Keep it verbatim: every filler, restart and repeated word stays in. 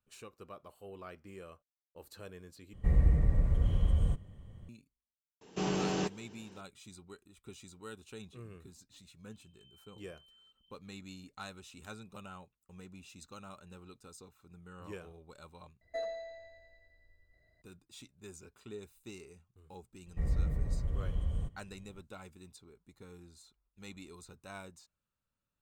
shocked about the whole idea of turning into he maybe like she's aware because she's aware of the changing because mm-hmm. she, she mentioned it in the film. Yeah. But maybe either she hasn't gone out or maybe she's gone out and never looked at herself in the mirror yeah. or whatever. The, she, there's a clear fear mm. of being on the surface. Right. And they never dived into it because maybe it was her dad's.